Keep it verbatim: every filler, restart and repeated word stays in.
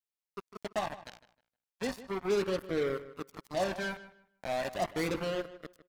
This will really go for it's larger, uh, it's upgradable, it's